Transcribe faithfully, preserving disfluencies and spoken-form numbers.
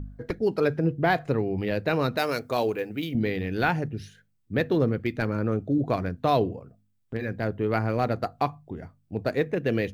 Te kuuntelette nyt Batroomia ja tämä on tämän kauden viimeinen lähetys. Me tulemme pitämään noin kuukauden tauon. Meidän täytyy vähän ladata akkuja, mutta ette te meistä